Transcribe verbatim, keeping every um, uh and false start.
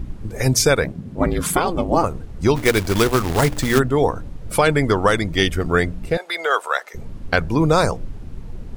And setting. When you've found the one, you'll get it delivered right to your door. Finding the right engagement ring can be nerve-wracking. At Blue Nile,